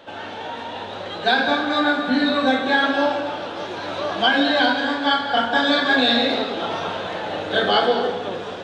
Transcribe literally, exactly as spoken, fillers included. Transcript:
గతంలో మేము ఫీజులు కట్టాము మళ్ళీ అదనంగా కట్టలేమని బాబు